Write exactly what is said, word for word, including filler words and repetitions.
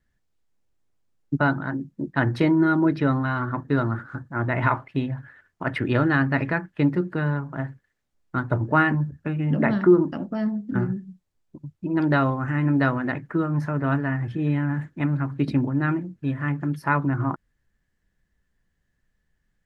Vâng, ở, ở trên ờ, môi trường ờ, học đường à, ở đại học thì họ chủ yếu là dạy các kiến thức ờ, gọi là, ờ, tổng quan, cái Đúng đại rồi, cương. tổng quan. Ừ. Ờ, những năm đầu, hai năm đầu là đại cương, sau đó là khi ờ, em học chương trình bốn năm ấy, thì hai năm sau là họ